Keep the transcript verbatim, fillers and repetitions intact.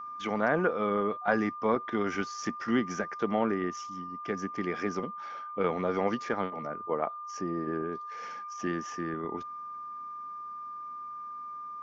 journal. Euh, à l'époque, euh, je ne sais plus exactement les, si, quelles étaient les raisons. Euh, on avait envie de faire un journal. Voilà, c'est, c'est, c'est